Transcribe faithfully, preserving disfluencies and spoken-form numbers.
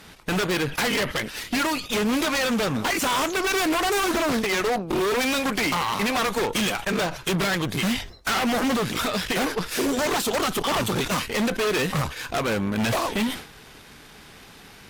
എന്താ പേര്? അയ്യപ്പൻ. എടോ എന്റെ പേരെന്താന്ന്? സാറിന്റെ പേര് എന്നോടാണ് ചോദിക്കണത്. എടോ ഗോവിന്ദൻകുട്ടി. ഇനി മറക്കോ? ഇല്ല. എന്താ? ഇബ്രാഹിം കുട്ടി. മുഹമ്മദ് കുട്ടി. എന്റെ പേര്